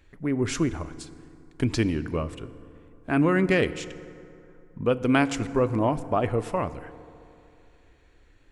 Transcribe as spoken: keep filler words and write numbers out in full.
We were sweethearts," continued Grafton, "and were engaged, but the match was broken off by her father."